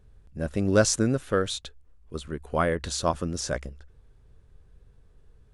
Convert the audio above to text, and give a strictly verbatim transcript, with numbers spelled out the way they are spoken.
Nothing less than the first was required to soften the second.